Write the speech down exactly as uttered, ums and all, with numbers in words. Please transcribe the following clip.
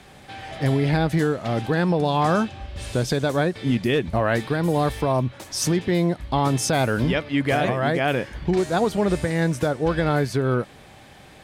And we have here uh, Graham Millar. Did I say that right? You did. All right. Graham Millar from Sleeping on Saturn. Yep, you got right? it. All right. You got it. Who, that was one of the bands that Organizer